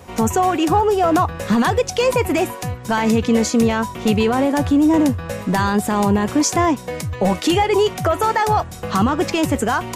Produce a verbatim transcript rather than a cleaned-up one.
塗装リフォーム業の浜口建設です。外壁のシミやひび割れが気になる、段差をなくしたい、お気軽にご相談を。浜口建設が